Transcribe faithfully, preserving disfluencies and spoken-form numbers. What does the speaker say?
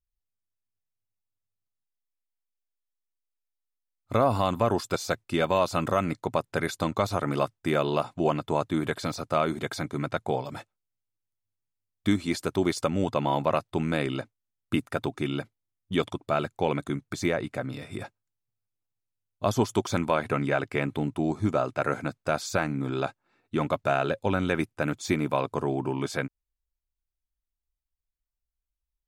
Raahaan varustesäkkiä Vaasan rannikkopatteriston kasarmilattialla vuonna tuhatyhdeksänsataayhdeksänkymmentäkolme. Tyhjistä tuvista muutama on varattu meille, pitkätukille, jotkut päälle kolmekymppisiä ikämiehiä. Asustuksen vaihdon jälkeen tuntuu hyvältä röhnöttää sängyllä, jonka päälle olen levittänyt sinivalkoruudullisen